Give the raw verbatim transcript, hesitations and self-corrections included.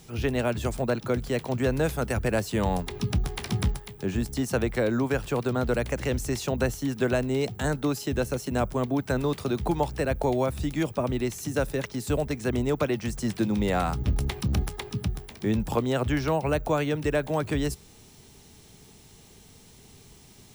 générale sur fond d'alcool qui a conduit à neuf interpellations. Justice avec l'ouverture demain de la quatrième session d'assises de l'année. Un dossier d'assassinat à Pointe-Boute, un autre de coup mortel à Kawa figure parmi les six affaires qui seront examinées au palais de justice de Nouméa. Une première du genre, l'aquarium des Lagons accueillait